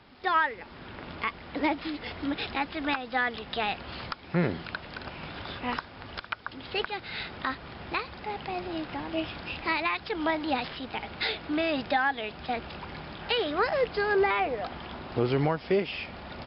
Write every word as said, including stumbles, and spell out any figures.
daughter. Uh, that's that's my daughter cat. Hmm. Uh, I think uh, uh, that's not my daughter. Uh, that's the money I see that. My daughter. That's, hey, what is the matter? Those are more fish.